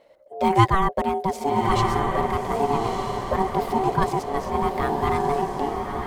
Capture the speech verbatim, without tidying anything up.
ढगा काळापर्यंत सिल्क अशा संपर्कात राहिलेल्या परंतु सिलिकॉसिस नसलेल्या कामगारांना